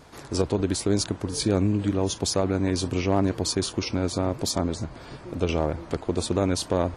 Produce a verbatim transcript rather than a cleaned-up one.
Zato, da bi slovenska policija nudila usposabljanje, izobraževanje pa vse izkušnje za posamezne države. Tako da so danes pa